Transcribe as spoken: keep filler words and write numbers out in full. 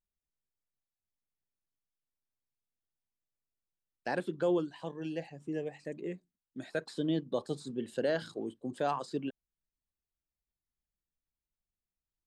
انت عارف الجو الحر اللي احنا فيه ده محتاج ايه؟ محتاج صينية بطاطس بالفراخ ويكون فيها عصير.